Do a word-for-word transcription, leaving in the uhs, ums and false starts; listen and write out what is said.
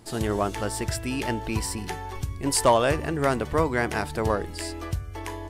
on your OnePlus sixty and P C. Install it and run the program afterwards.